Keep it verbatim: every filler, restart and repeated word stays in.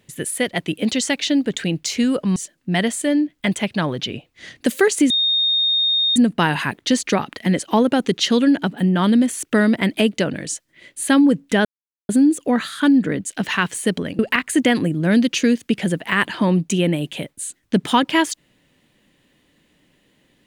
that sit at the intersection between two medicine and technology. The first season of Biohack just dropped, and it's all about the children of anonymous sperm and egg donors, some with dozens or hundreds of half-siblings who accidentally learned the truth because of at-home D N A kits. The podcast